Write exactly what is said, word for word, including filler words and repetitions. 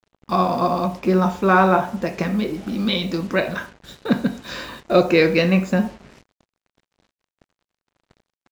Oh, okay lah, flour lah, that can make, be made into bread lah. Okay, okay, next. Huh?